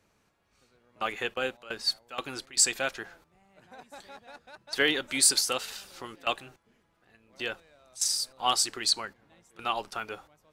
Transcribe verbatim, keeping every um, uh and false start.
not get hit by it, but Falcon is pretty safe after. It's very abusive stuff from Falcon, and yeah, it's honestly pretty smart, but not all the time though.